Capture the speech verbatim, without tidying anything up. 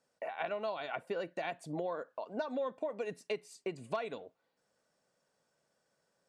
I don't know. I, I feel like that's more, not more important, but it's it's it's vital.